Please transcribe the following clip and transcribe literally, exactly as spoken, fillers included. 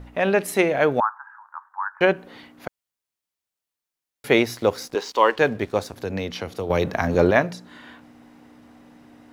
And let's say I want to shoot a portrait. If my face looks distorted because of the nature of the wide-angle lens,